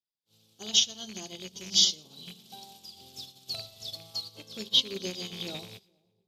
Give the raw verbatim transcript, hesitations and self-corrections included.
a lasciare andare le tensioni e poi chiudere gli occhi